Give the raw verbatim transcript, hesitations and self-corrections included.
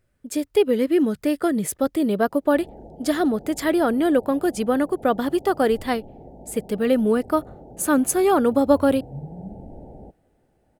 ଯେତେବେଳେ ବି ମୋତେ ଏକ ନିଷ୍ପତ୍ତି ନେବାକୁ ପଡ଼େ ଯାହା ମୋତେ ଛାଡ଼ି ଅନ୍ୟ ଲୋକଙ୍କ ଜୀବନକୁ ପ୍ରଭାବିତ କରିଥାଏ, ସେତେବେଳେ ମୁଁ ଏକ ସଂଶୟ ଅନୁଭବ କରେ।